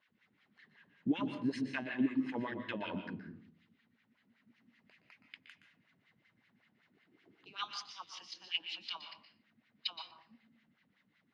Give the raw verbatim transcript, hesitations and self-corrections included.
What's the spelling for a dog? You asked what's the spelling for dog. Dog.